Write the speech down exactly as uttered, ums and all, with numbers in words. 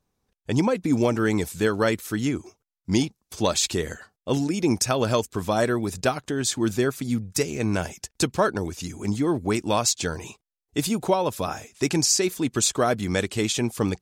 And you might be wondering if they're right for you. Meet PlushCare, a leading telehealth provider with doctors who are there for you day and night to partner with you in your weight loss journey. If you qualify, they can safely prescribe you medication from the